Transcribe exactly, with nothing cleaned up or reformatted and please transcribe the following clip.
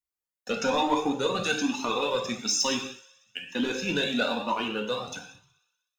تتراوح درجة الحرارة في الصيف من ثلاثين إلى أربعين درجة.